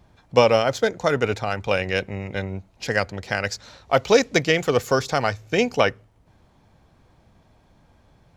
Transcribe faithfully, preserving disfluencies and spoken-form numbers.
But uh, I've spent quite a bit of time playing it and, and check out the mechanics. I played the game for the first time, I think, like